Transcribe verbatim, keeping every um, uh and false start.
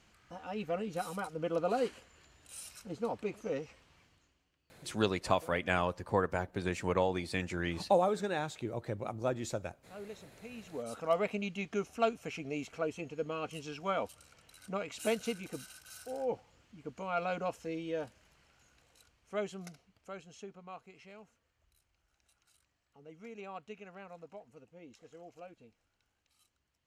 That Avon, he's out, I'm out in the middle of the lake. He's not a big fish. It's really tough right now at the quarterback position with all these injuries. Oh, I was going to ask you. Okay, but I'm glad you said that. Oh, listen, peas work, and I reckon you do good float fishing these close into the margins as well. Not expensive. You could, oh, you could buy a load off the uh, frozen frozen supermarket shelf, and they really are digging around on the bottom for the peas because they're all floating.